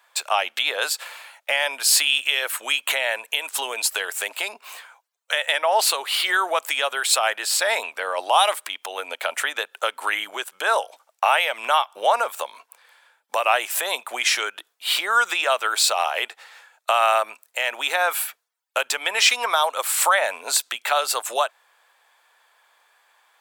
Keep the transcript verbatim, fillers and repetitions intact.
ideas and see if we can influence their thinking, and also hear what the other side is saying. There are a lot of people in the country that agree with Bill. I am not one of them, but I think we should hear the other side, um, and we have a diminishing amount of friends because of what